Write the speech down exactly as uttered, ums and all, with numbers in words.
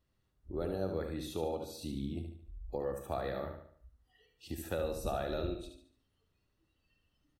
Whenever he saw the sea or a fire, he fell silent